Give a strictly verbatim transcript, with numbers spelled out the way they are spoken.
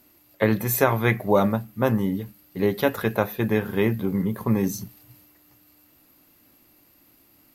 Elle desservait Guam, Manille et les quatre États fédérés de Micronésie.